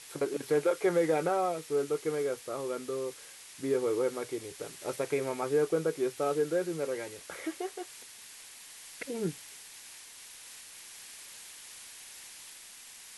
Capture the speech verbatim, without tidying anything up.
Sue- Sueldo que me ganaba, sueldo que me gastaba jugando videojuegos de maquinita. Hasta que mi mamá se dio cuenta que yo estaba haciendo eso y me regañó.